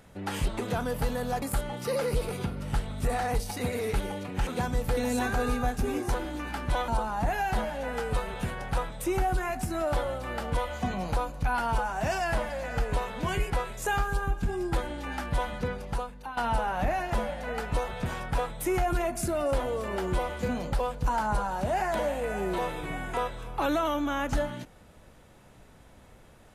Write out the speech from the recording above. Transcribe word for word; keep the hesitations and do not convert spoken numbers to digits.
You got me feeling like it's that shit. You got me feeling like Oliver Twist. Ah, hey. T M X, oh. Ah, hey. Money, Sapu. Ah, hey. T M X, oh. Ah, hey. Alone, my